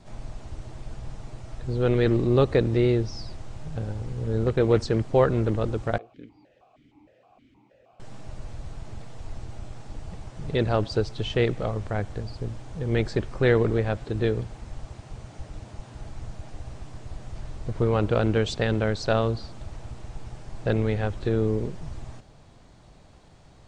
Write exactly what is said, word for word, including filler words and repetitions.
Because when we look at these, uh, when we look at what's important about the practice, it helps us to shape our practice. It, it makes it clear what we have to do. If we want to understand ourselves, then we have to